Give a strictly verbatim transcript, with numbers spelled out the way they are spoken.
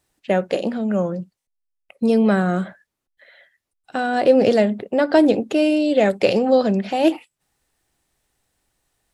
rào cản hơn rồi. Nhưng mà ờ, em nghĩ là nó có những cái rào cản vô hình khác.